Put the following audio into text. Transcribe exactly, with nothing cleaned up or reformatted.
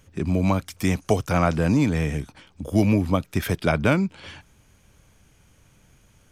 et moment qui était important là-dedans, les gros mouvements qui étaient faits là-dedans.